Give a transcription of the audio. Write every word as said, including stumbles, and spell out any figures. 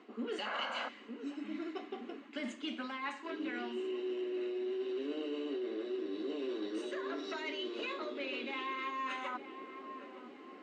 Who's that? Let's get the last one, girls. Somebody help me now.